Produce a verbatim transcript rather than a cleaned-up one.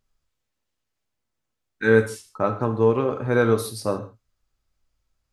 Evet kankam doğru. Helal olsun sana.